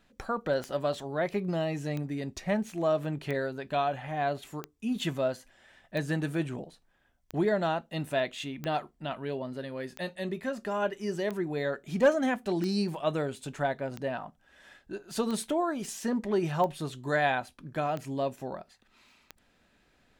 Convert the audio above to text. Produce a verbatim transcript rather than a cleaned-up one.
purpose of us recognizing the intense love and care that God has for each of us as individuals. We are not, in fact, sheep, not not real ones anyways. And, and because God is everywhere, he doesn't have to leave others to track us down. So the story simply helps us grasp God's love for us.